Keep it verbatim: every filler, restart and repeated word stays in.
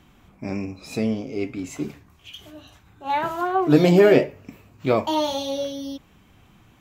And singing A B C. Let me hear it. Go. A.